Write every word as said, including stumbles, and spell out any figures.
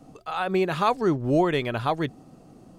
I mean, how rewarding and how re-